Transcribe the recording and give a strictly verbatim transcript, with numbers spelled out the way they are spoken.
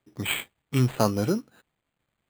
insanların